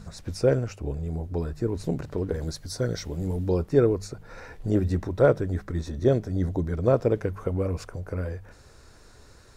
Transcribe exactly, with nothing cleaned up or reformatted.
специально, чтобы он не мог баллотироваться, ну, предполагаемо специально, чтобы он не мог баллотироваться ни в депутаты, ни в президенты, ни в губернатора, как в Хабаровском крае.